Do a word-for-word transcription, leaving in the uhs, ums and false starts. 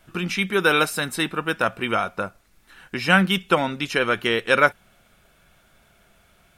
Il principio dell'assenza di proprietà privata. Jean Guitton diceva che era